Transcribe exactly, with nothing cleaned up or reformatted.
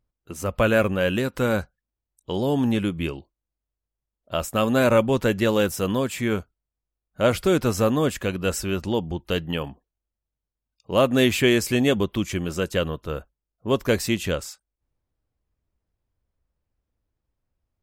Заполярное лето лом не любил. Основная работа делается ночью, а что это за ночь, когда светло, будто днем? Ладно еще, если небо тучами затянуто, вот как сейчас.